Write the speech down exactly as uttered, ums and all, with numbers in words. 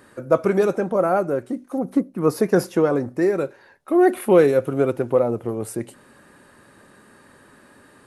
da primeira temporada. Que, como, que, que você que assistiu ela inteira, como é que foi a primeira temporada pra você?